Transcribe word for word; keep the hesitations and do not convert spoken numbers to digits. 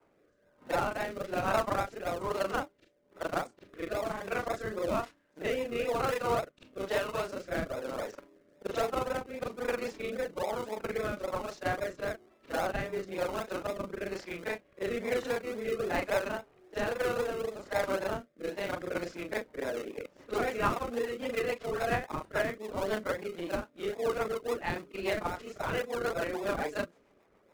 त्याला टाइम बदला फटाक से डाउनलोड करना रिकवर हंड्रेड परसेंट होगा, नहीं नहीं हो रहा रिकवर तो चैनल को सब्सक्राइब कर देना भाई साहब। तो चलता हूँ अपनी कंप्यूटर की स्क्रीन पे दोनों सॉफ्टवेयर के बारे में बताऊंगा स्टेप बाय स्टेप, ज्यादा टाइम वेस्ट नहीं करूंगा। चलता हूँ कंप्यूटर की स्क्रीन पे, यदि वीडियो अच्छी लगती है वीडियो को लाइक कर देना, चैनल पे तो चैनल को सब्सक्राइब कर देना। मिलते हैं कंप्यूटर की स्क्रीन पे फिर देखिए। तो गाइस यहाँ पर मेरे देखिए मेरे एक फोल्डर है after two thousand twenty three का, ये फोल्डर बिल्कुल एम्प्टी है, बाकी सारे फोल्डर भरे हुए हैं भाई साहब।